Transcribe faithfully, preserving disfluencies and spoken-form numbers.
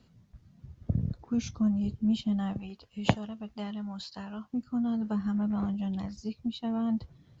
گوش کنید، میشنوید. اشاره به در مستراح میکنند و همه به آنجا نزدیک میشوند.